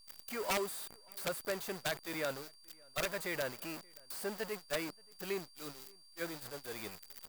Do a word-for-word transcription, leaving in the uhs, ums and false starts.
క్యూఔస్ suspension బ్యాక్టీరియాను మరక చేయడానికి synthetic డైఇథిలీన్ గ్లూను ఉపయోగించడం జరిగింది.